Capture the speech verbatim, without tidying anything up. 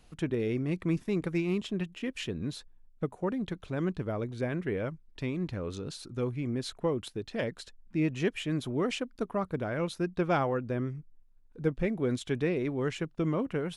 today make me think of the ancient Egyptians. According to Clement of Alexandria, Taine tells us, though he misquotes the text, the Egyptians worshipped the crocodiles that devoured them. The penguins today worship the motors